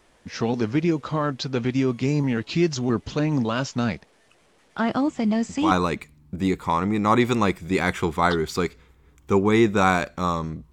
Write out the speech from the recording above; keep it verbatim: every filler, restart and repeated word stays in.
Show the video card to the video game your kids were playing last night. I also know see by like the economy, not even like the actual virus, like the way that um